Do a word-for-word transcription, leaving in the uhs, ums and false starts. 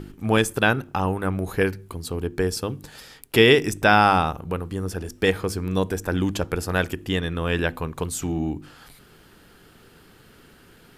muestran a una mujer con sobrepeso que está, bueno, viéndose al espejo, se nota esta lucha personal que tiene, ¿no? Ella con, con su...